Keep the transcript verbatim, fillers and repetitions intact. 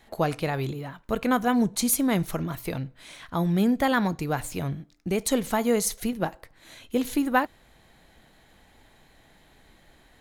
cualquier habilidad, porque nos da muchísima información, aumenta la motivación. De hecho, el fallo es feedback. Y el feedback